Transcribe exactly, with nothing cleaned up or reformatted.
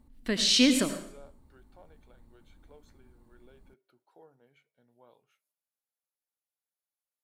For shizzle. It's a Brittonic language closely related to Cornish and Welsh.